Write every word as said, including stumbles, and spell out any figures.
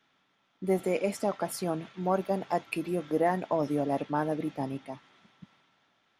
Desde esta ocasión, Morgan adquirió gran odio a la Armada británica.